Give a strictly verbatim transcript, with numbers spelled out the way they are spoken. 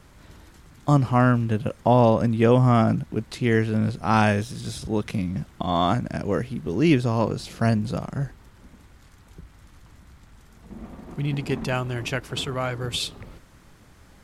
unharmed at all, and Johan, with tears in his eyes, is just looking on at where he believes all of his friends are. We need to get down there and check for survivors.